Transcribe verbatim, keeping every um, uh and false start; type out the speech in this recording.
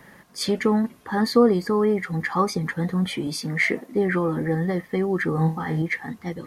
其中盘索里作为一种朝鲜传统曲艺形式列入了人类非物质文化遗产代表